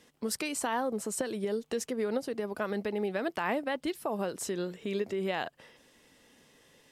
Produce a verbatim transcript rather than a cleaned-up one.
Måske sejrede den sig selv ihjel. Det skal vi undersøge i det her program. Men Benjamin, hvad med dig? Hvad er dit forhold til hele det her